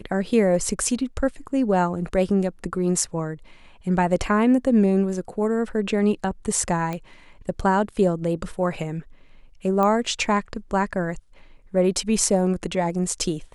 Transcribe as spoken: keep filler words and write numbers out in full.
Our hero succeeded perfectly well in breaking up the greensward, and by the time that the moon was a quarter of her journey up the sky, the plowed field lay before him, a large tract of black earth, ready to be sown with the dragon's teeth.